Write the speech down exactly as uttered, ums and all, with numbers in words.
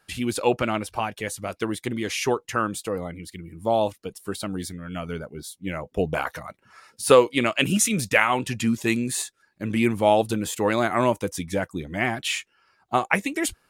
he was open on his podcast about there was going to be a short-term storyline. He was going to be involved, but for some reason or another that was, you know, pulled back on. So, you know, and he seems down to do things and be involved in a storyline. I don't know if that's exactly a match. Uh, I think there's